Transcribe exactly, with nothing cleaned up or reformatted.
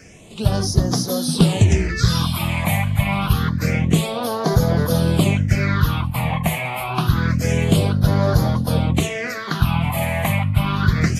Clase socialista.